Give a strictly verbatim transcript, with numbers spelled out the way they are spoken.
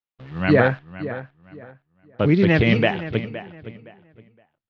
Remember? Yeah, remember? Yeah, remember? Yeah, yeah. But we didn't have came back. But came back.